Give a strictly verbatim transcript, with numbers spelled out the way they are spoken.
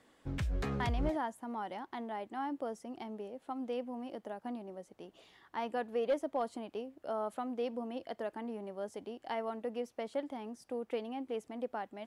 My name is Astha Maurya and right now I am pursuing M B A from Devbhoomi Uttarakhand University. I got various opportunities uh, from Devbhoomi Uttarakhand University. I want to give special thanks to Training and Placement Department